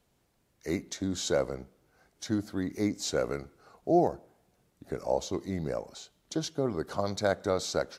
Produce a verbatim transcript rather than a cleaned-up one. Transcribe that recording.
eight two seven, two three eight seven, or you can also email us. Just go to the Contact Us section